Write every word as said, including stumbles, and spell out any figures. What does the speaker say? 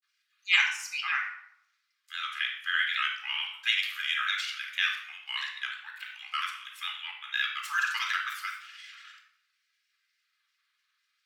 Yes, we are. Okay, very good. Well, thank you for the introduction to the Capital Walking Network, and we'll definitely follow up on that. But first of all,